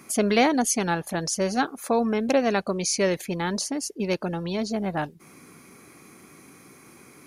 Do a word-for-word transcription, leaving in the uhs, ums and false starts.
L'Assemblea Nacional Francesa fou membre de la Comissió de Finances i d'Economia General.